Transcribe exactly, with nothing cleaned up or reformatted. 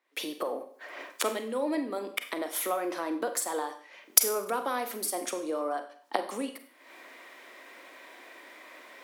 people. From a Norman monk and a Florentine bookseller, to a rabbi from Central Europe, a Greek